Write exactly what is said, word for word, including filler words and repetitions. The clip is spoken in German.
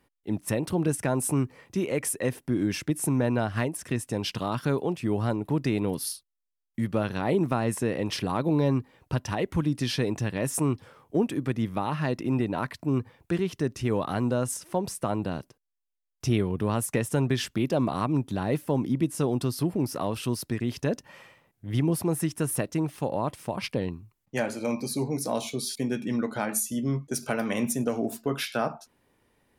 Im Zentrum des Ganzen die Ex-FPÖ-Spitzenmänner Heinz-Christian Strache und Johann Gudenus. Über reihenweise Entschlagungen, parteipolitische Interessen und über die Wahrheit in den Akten berichtet Theo Anders vom Standard. Theo, du hast gestern bis spät am Abend live vom Ibiza-Untersuchungsausschuss berichtet. Wie muss man sich das Setting vor Ort vorstellen? Ja, also der Untersuchungsausschuss findet im Lokal sieben des Parlaments in der Hofburg statt.